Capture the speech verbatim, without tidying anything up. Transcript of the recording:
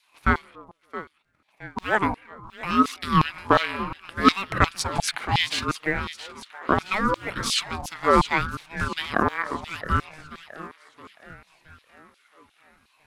Water is inspired many parts of its creative space, but no instruments of life really are.